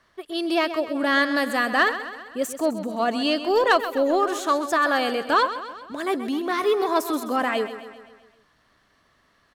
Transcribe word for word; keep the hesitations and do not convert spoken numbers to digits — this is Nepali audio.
इन्डियाको उडानमा जाँदा यसको भरिएको र फोहोर शौचालयले त मलाई बिमारी महसुस गरायो।